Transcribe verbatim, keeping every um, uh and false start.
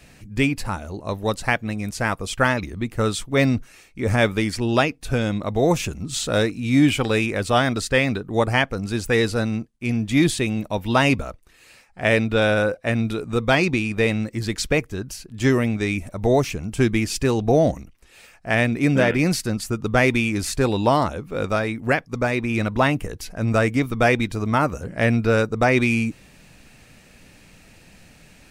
detail of what's happening in South Australia, because when you have these late-term abortions, uh, usually, as I understand it, what happens is there's an inducing of labour. And uh, and the baby then is expected during the abortion to be stillborn. And in that mm. instance that the baby is still alive, uh, they wrap the baby in a blanket and they give the baby to the mother, and uh, the baby